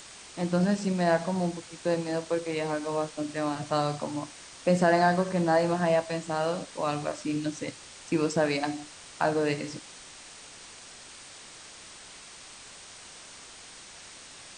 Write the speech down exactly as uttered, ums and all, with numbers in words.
Entonces sí me da como un poquito de miedo porque ya es algo bastante avanzado, como pensar en algo que nadie más haya pensado o algo así, no sé si vos sabías algo de eso.